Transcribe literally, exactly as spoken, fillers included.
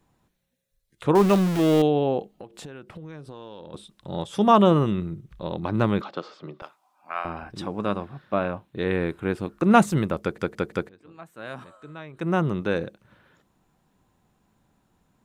결혼정보 업체를 통해서 어, 수많은 어, 만남을 가졌었습니다. 아, 저보다 더 바빠요. 예, 그래서 끝났습니다. 떡떡떡떡. 끝났어요? 네, 끝나긴 끝났는데